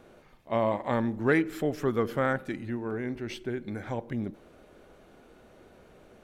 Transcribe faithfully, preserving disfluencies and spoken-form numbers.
Uh, I'm grateful for the fact that you were interested in helping the